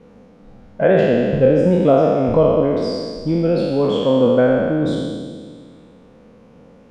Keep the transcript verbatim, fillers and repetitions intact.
Additionally, the Disney Classic incorporates numerous words from the Bantu's